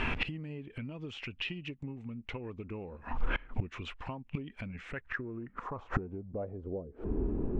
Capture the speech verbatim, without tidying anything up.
he made another strategic movement toward the door, which was promptly and effectually frustrated by his wife.